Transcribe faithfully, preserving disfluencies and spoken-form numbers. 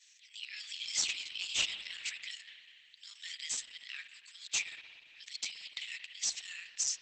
In the early history of ancient Africa, nomadism and agriculture were the two antagonist facts.